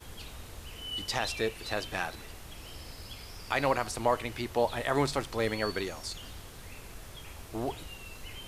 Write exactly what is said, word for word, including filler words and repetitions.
You test it, it tests badly. I know what happens to marketing people. I, everyone starts blaming everybody else.